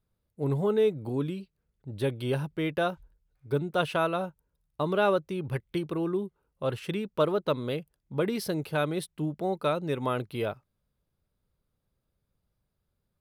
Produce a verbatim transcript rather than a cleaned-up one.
उन्होंने गोली, जग्गियाहपेटा, गंताशाला, अमरावती भट्टीप्रोलु और श्री पर्वतम में बड़ी संख्या में स्तूपों का निर्माण किया।